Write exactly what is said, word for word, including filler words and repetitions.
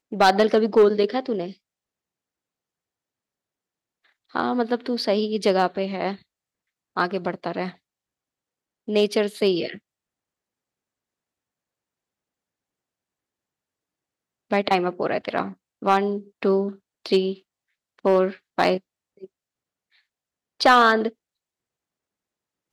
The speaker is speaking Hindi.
बादल कभी गोल देखा है तूने? हाँ मतलब तू सही जगह पे है। आगे बढ़ता रहे। नेचर से ही है। भाई टाइम अप हो रहा है तेरा। One, to, three, four, five. चांद।